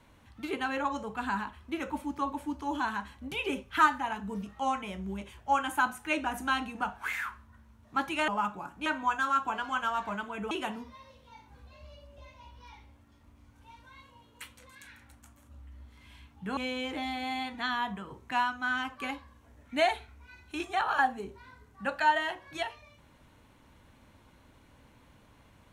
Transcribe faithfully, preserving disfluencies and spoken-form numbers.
ndire nawe ro guthuka haha ndire kufuto kufuto haha ndire hathara ngudi ona emwe ona subscribers mangiuma matiga wakwa ni mwana wakwa na mwana wakwa na mwendo iganu ndogere na ndukamake ne hinya wathi ndukarekie